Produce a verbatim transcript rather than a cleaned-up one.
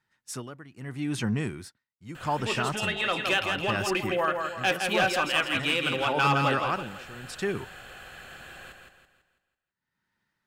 Celebrity interviews or news, you call the shots. Just want to, you know, get one forty-four F P S on every game and whatnot. Call them on your auto insurance too.